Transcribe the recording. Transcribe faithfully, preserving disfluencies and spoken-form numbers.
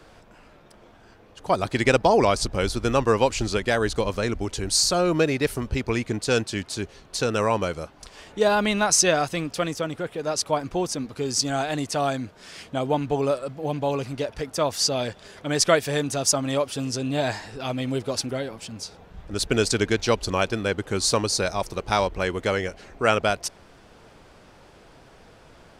He's quite lucky to get a bowl, I suppose, with the number of options that Gary's got available to him. So many different people he can turn to to turn their arm over. Yeah, I mean, that's it. I think twenty twenty cricket, that's quite important because, you know, any time, you know, one bowler, one bowler can get picked off. So, I mean, it's great for him to have so many options. And, yeah, I mean, we've got some great options. And the spinners did a good job tonight, didn't they? Because Somerset, after the power play, were going at around about